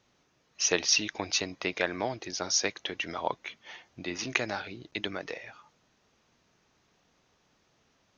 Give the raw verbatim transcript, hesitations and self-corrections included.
Celles-ci contiennent également des insectes du Maroc, des îles Canaries et de Madère.